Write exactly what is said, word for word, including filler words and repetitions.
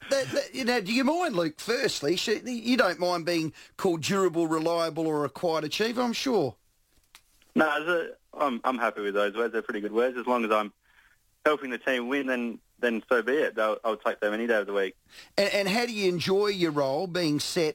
the, the, you know, do you mind, Luke, firstly, you don't mind being called durable, reliable or a quiet achiever, I'm sure? No, I'm, I'm happy with those words. They're pretty good words. As long as I'm helping the team win, then then so be it. I'll, I'll take them any day of the week. And, and how do you enjoy your role, being set